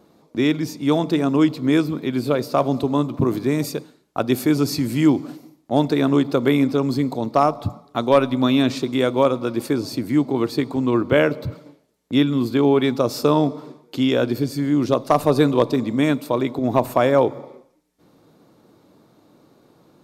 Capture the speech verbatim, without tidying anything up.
deles, e ontem à noite mesmo eles já estavam tomando providência. A Defesa Civil, ontem à noite também entramos em contato, agora de manhã cheguei agora da Defesa Civil, conversei com o Norberto, e ele nos deu a orientação que a Defesa Civil já está fazendo o atendimento. Falei com o Rafael,